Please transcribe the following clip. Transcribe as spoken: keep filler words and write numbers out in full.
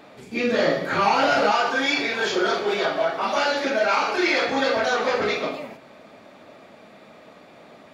இந்த கால ராத்திரி என்று சொல்லக்கூடிய அம்பாள், அம்பாளுக்கு இந்த ராத்திரியை பூஜை பண்ண ரொம்ப பிடிக்கும்.